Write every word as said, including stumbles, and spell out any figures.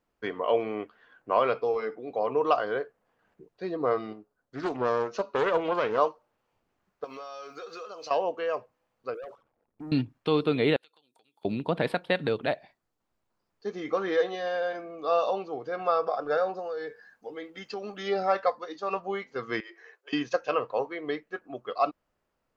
gì mà ông nói là tôi cũng có nốt lại rồi đấy. Thế nhưng mà ví dụ mà sắp tới ông có rảnh không? Tầm ờ, giữa giữa tháng sáu ok không? Rảnh không? Ừ, tôi tôi nghĩ là cũng cũng có thể sắp xếp được đấy. Thế thì có gì anh ờ, ông rủ thêm mà bạn gái ông xong rồi bọn mình đi chung đi hai cặp vậy cho nó vui, tại vì đi chắc chắn là có cái mấy tiết mục kiểu ăn